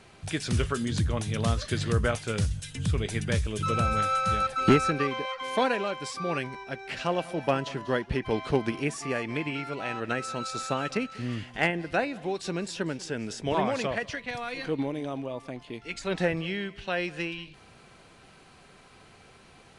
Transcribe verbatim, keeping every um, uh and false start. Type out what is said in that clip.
get some different music on here, Lance, because we're about to sort of head back a little bit, aren't we? Yeah. Yes, indeed. Friday Live this morning, a colourful bunch of great people called the S C A Medieval and Renaissance Society, mm. and they've brought some instruments in this morning. Oh, morning, so Patrick, how are you? Good morning, I'm well, thank you. Excellent, and you play the...